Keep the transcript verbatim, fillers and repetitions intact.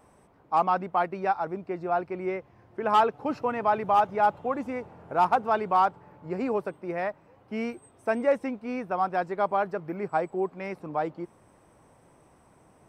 आम आदमी पार्टी या अरविंद केजरीवाल के लिए फिलहाल खुश होने वाली बात या थोड़ी सी राहत वाली बात यही हो सकती है कि संजय सिंह की जमानत याचिका पर जब दिल्ली हाई कोर्ट ने सुनवाई की